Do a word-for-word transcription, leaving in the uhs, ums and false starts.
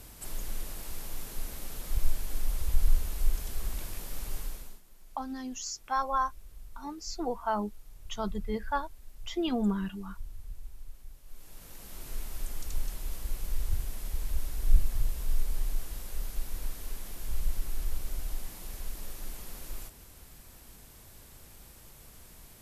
Ona już spała, a on słuchał, czy oddycha, czy nie umarła.